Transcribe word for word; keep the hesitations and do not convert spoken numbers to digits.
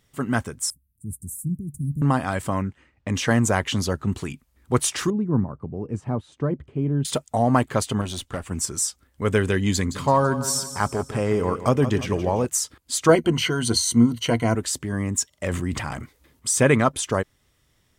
different methods. Just a simple tap on my iPhone and transactions are complete. What's truly remarkable is how Stripe caters to all my customers' preferences. Whether they're using cards, Apple Pay, or other digital wallets, Stripe ensures a smooth checkout experience every time. Setting up Stripe